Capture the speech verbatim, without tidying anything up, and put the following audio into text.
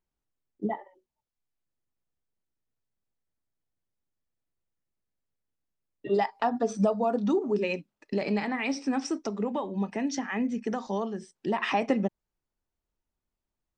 لا. لا بس ده برضه ولاد، لان انا عشت نفس التجربه وما كانش عندي كده خالص. لا، حياه البنات